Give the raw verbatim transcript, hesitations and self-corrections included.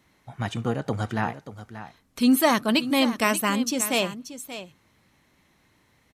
mà chúng tôi đã tổng hợp lại. Thính giả có nickname Cá Rán chia sẻ.